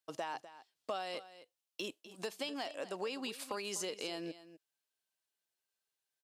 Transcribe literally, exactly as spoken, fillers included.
of that. But it, the thing that, the way we phrase it in